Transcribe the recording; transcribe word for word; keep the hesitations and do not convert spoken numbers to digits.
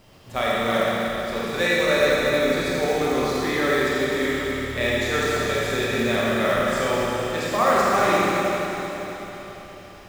Tight, right. So today what I'd like to do is just go over those three areas with you and share some tips in that regard. So as far as tying